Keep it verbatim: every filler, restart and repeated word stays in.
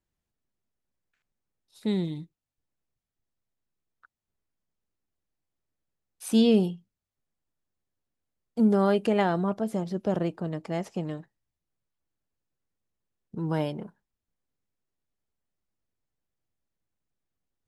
Hmm, sí, no, y que la vamos a pasar súper rico, no creas que no. Bueno.